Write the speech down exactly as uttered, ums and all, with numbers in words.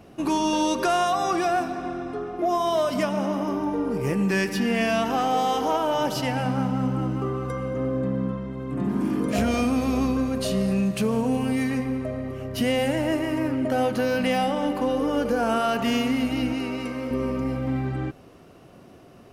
孤高原，我遥远的家乡，如今终于见到这辽阔大地。